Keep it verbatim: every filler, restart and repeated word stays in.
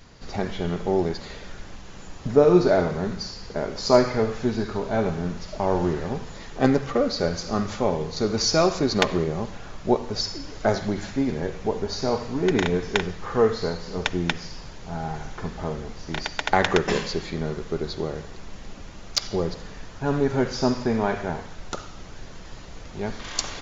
tension, all this. Those elements, uh, psychophysical elements, are real, and the process unfolds. So the self is not real. What the, as we feel it, what the self really is, is a process of these uh, components, these aggregates, if you know the Buddhist word. words. How many have heard something like that? Yeah?